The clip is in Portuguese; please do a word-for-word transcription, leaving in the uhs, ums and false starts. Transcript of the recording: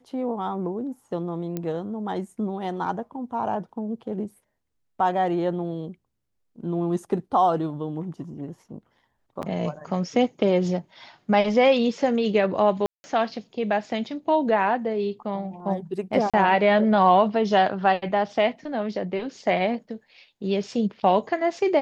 ou a luz, se eu não me engano, mas não é nada comparado com o que eles pagariam num, num escritório, vamos dizer assim, É, com corporativo. certeza. Mas é isso, amiga. Ó, boa sorte. Eu fiquei bastante empolgada aí com, Ai, com essa área obrigada. nova. Já vai dar certo, não, já deu certo. E assim, foca nessa ideia